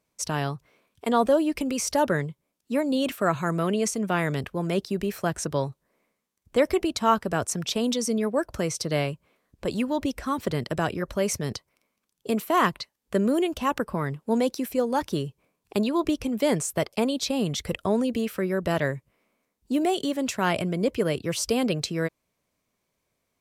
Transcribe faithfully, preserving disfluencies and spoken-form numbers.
style, and although you can be stubborn, your need for a harmonious environment will make you be flexible. There could be talk about some changes in your workplace today, but you will be confident about your placement. In fact, the moon in Capricorn will make you feel lucky, and you will be convinced that any change could only be for your better. You may even try and manipulate your standing to your